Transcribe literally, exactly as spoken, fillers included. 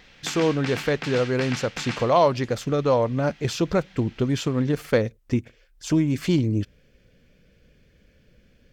sono gli effetti della violenza psicologica sulla donna e soprattutto vi sono gli effetti sui figli.